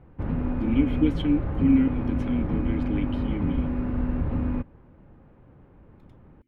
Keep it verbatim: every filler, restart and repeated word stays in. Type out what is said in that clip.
The northwestern corner of the town borders Lake Erie.